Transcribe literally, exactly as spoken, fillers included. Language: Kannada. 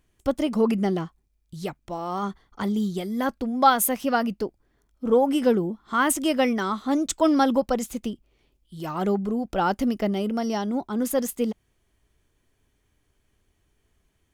ಆಸ್ಪತ್ರೆಗ್ ಹೋಗಿದ್ನಲ್ಲ, ಯಪ್ಪಾ ಅಲ್ಲಿ ಎಲ್ಲ ತುಂಬಾ ಅಸಹ್ಯವಾಗಿತ್ತು. ರೋಗಿಗಳು ಹಾಸಿಗೆಗಳ್ನ ಹಂಚ್ಕೊಂಡ್ ಮಲ್ಗೋ ಪರಿಸ್ಥಿತಿ, ಯಾರೊಬ್ರೂ ಪ್ರಾಥಮಿಕ ನೈರ್ಮಲ್ಯನೂ ಅನುಸರಿಸ್ತಿಲ್ಲ.